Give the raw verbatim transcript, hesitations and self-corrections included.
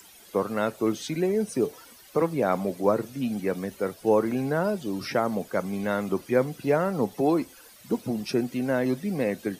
Tornato il silenzio, proviamo guardinghi a metter fuori il naso, usciamo camminando pian piano, poi, dopo un centinaio di metri,